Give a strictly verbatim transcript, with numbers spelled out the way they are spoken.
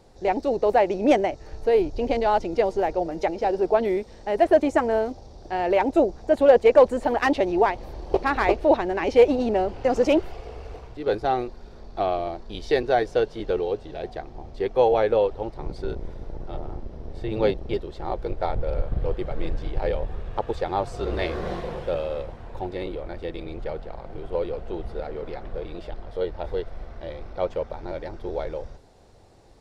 梁柱都在里面呢。所以今天就要请建筑师来跟我们讲一下，就是关于呃在设计上呢，呃梁柱这除了结构支撑的安全以外，它还富含了哪一些意义呢？建筑师请。基本上，呃以现在设计的逻辑来讲，哈，结构外露通常是呃是因为业主想要更大的楼地板面积，还有他不想要室内的空间有那些零零角角，比如说有柱子啊、有梁的影响，所以他会诶、欸、要求把那个梁柱外露。